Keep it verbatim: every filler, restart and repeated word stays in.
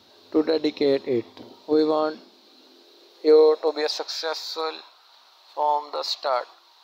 to dedicate it. We want you to be successful from the start.